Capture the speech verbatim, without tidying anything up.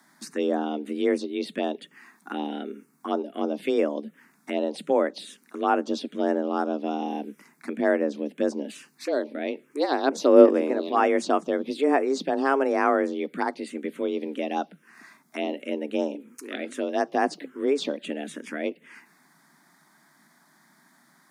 the um, the years that you spent um, on on the field and in sports, a lot of discipline and a lot of um, comparatives with business. Sure. Right? Yeah, absolutely. You can apply yourself there because you have you spend how many hours are you practicing before you even get up and in the game, yeah. right? So that that's research in essence, right?